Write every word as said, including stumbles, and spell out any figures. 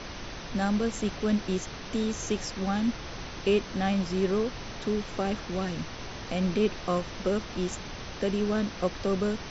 Number sequence is T six one eight nine zero two five Y and date of birth is thirty-first October